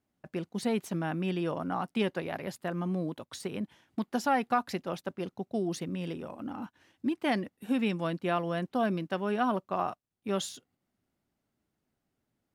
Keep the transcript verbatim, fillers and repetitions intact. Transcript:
pilkku seitsemän miljoonaa tietojärjestelmämuutoksiin, mutta sai kaksitoista pilkku kuusi miljoonaa. Miten hyvinvointialueen toiminta voi alkaa, jos